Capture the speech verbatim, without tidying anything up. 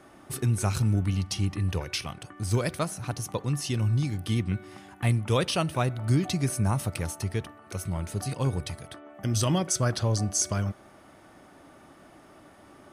in Sachen Mobilität in Deutschland. So etwas hat es bei uns hier noch nie gegeben. Ein deutschlandweit gültiges Nahverkehrsticket, das neunundvierzig Euro Ticket. Im Sommer zweitausendzweiundzwanzig